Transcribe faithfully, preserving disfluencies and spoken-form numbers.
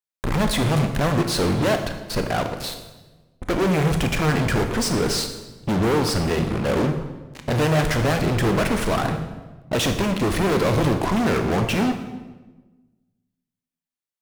"Perhaps you haven't found it so yet," said Alice. "But when you have to turn into a chrysalis, you will someday, you know, and then after that into a butterfly, I should think you'll feel it a little queer, won't you?"